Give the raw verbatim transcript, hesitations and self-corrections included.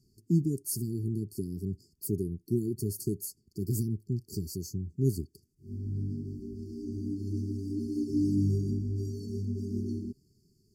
über zweihundert Jahren zu den Greatest Hits der gesamten klassischen Musik.